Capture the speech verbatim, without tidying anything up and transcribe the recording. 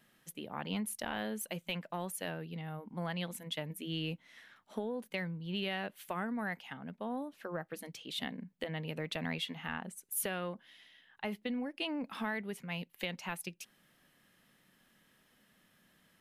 the audience does. I think also, you know, millennials and Gen Z hold their media far more accountable for representation than any other generation has. So I've been working hard with my fantastic team